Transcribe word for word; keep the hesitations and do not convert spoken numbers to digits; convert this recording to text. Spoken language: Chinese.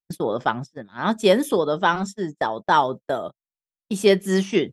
索的方式嘛，然后检索的方式找到的一些资讯，